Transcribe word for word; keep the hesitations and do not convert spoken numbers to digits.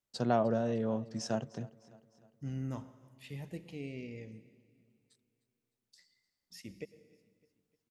a la hora de bautizarte? No, fíjate que sí,